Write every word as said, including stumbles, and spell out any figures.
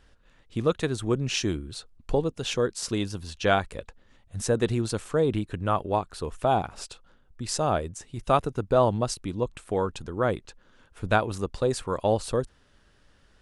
He looked at his wooden shoes, pulled at the short sleeves of his jacket, and said that he was afraid he could not walk so fast. Besides, he thought that the bell must be looked for to the right, for that was the place where all sorts